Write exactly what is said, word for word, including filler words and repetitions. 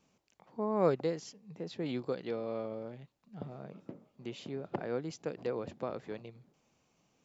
Oh, that's that's where you got your uh the shield. I always thought that was part of your name.